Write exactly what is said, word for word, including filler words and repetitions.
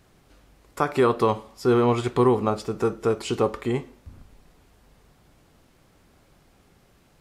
Takie oto sobie możecie porównać te, te, te trzy topki.